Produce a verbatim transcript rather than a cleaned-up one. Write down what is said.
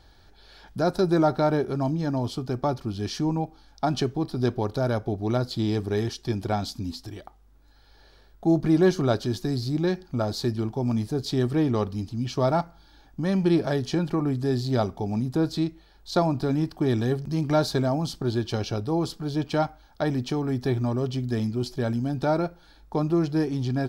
dată de la care în o mie nouă sute patruzeci și unu a început deportarea populației evreiești în Transnistria. Cu prilejul acestei zile, la sediul Comunității Evreilor din Timișoara, membrii ai centrului de zi al comunității s-au întâlnit cu elevi din clasele a unsprezecea și a douăsprezecea ai Liceului Tehnologic de Industrie Alimentară, conduși de inginer